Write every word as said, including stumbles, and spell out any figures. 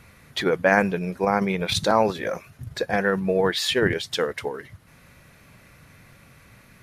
to abandon glammy nostalgia to enter more serious territory.